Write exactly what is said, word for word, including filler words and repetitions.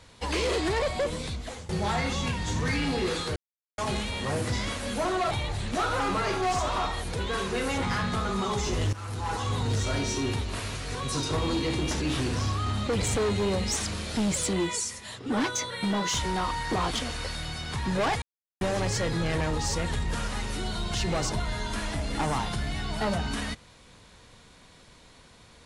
Why is she treating me this way? Right? What about... What about Mike, stop. Because women act on emotion. Precisely. It's a totally different species. They say we are species. What? Emotion, not logic. What? You know when I said Nana was sick? She wasn't. I lied. I know.